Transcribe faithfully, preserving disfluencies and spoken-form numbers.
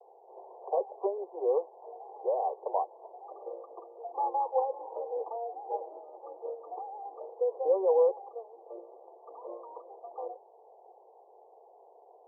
Head spring here. Yeah, come on. Mama, waiting for the answer. Feel your work.